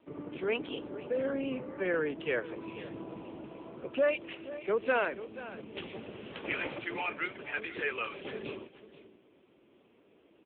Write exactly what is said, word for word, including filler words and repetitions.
drinking. Very, very careful. Okay, go time. Helix two en route, heavy payload.